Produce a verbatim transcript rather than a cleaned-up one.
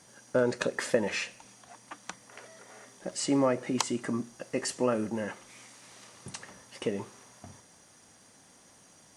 and click Finish. Let's see my P C com explode now. Just kidding.